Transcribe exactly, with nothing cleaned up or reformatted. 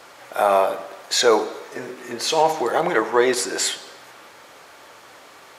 Uh, so in, in software, I'm going to raise this